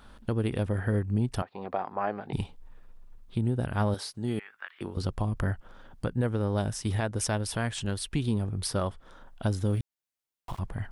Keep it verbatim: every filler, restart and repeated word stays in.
Nobody ever heard me talking about my money. He knew that Alice knew that he was a pauper, but nevertheless he had the satisfaction of speaking of himself as though he was a pauper.